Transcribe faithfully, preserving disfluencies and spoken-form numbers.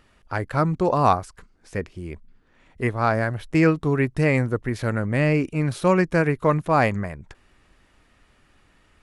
"I come to ask," said he, "if I am still to retain the prisoner May in solitary confinement."